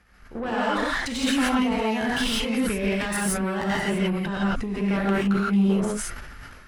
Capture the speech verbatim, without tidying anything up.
Well, did you find any other Shakespeare as well as they went up through the garden greens?